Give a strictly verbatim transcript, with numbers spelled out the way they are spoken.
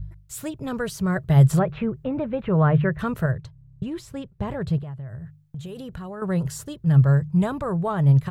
Sleep Number smart beds let you individualize your comfort. You sleep better together. J D Power ranks Sleep Number number one in